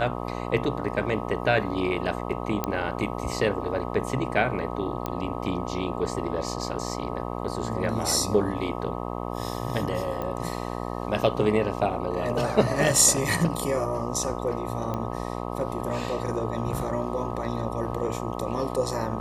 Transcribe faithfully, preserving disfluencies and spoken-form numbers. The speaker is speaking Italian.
e tu praticamente tagli la fettina, ti, ti servono i vari pezzi di carne e tu li intingi in queste diverse salsine. Questo si chiama il bollito ed è... mi ha fatto venire fame, guarda. Eh, eh sì, anch'io ho un sacco di fame, infatti tra un po' credo che mi farò un buon panino col prosciutto, molto semplice.